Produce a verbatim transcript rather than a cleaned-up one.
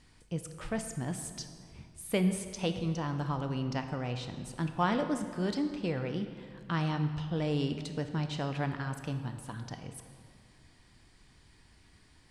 is Christmased since taking down the Halloween decorations. And while it was good in theory, I am plagued with my children asking when Santa is.